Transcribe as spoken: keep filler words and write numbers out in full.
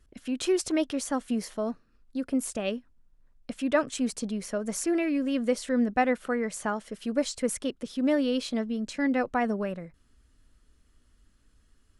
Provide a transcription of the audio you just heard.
If you choose to make yourself useful, you can stay. If you don't choose to do so, the sooner you leave this room, the better for yourself if you wish to escape the humiliation of being turned out by the waiter.